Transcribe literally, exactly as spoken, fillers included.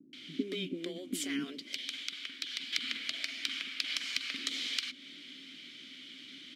Big, bold sound.